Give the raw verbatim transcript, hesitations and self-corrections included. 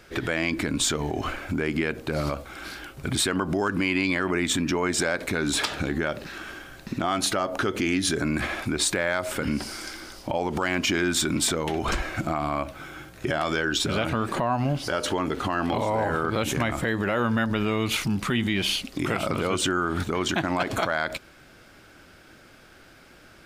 the bank, and so they get uh, a December board meeting. Everybody enjoys that because they got nonstop cookies and the staff and all the branches, and so uh, yeah, there's. Is that uh, her caramels? That's one of the caramels oh, there. That's yeah. my favorite. I remember those from previous yeah, Christmas. Those are those are kind of like crack.